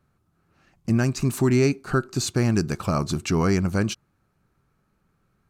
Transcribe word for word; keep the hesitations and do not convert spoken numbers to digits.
In nineteen forty-eight, Kirk disbanded the Clouds of Joy and eventually